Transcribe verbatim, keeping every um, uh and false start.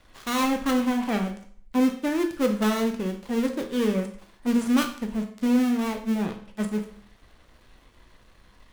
high upon her head, and showed to advantage her little ears and as much of her slim white neck as if